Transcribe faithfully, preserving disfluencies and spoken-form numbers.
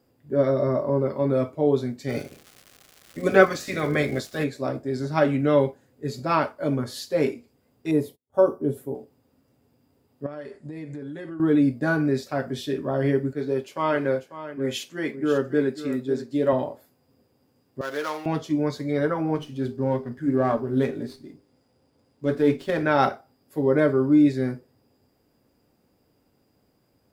the uh, on the on the opposing team. You will never see them make mistakes like this. This is how you know it's not a mistake. It's purposeful, right? They've deliberately done this type of shit right here because they're trying to, trying to restrict, restrict your ability your to just get off. Right? They don't want you, once again, they don't want you just blowing computer out relentlessly. But they cannot, for whatever reason,